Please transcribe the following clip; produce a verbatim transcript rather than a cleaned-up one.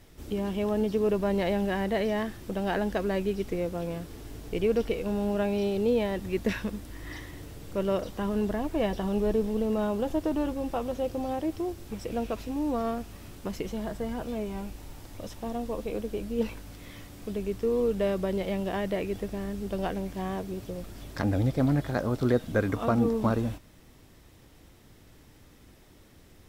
Ya hewannya juga udah banyak yang nggak ada ya, udah nggak lengkap lagi gitu ya Bang ya. Jadi udah kayak mengurangi niat gitu. Kalau tahun berapa ya, tahun dua ribu lima belas atau dua ribu empat belas saya kemarin tuh masih lengkap semua, masih sehat-sehat lah ya. Kok sekarang kok kayak udah kayak gini, udah gitu udah banyak yang nggak ada gitu kan, udah nggak lengkap gitu. Kandangnya kayak mana Kak waktu lihat dari depan kemarin?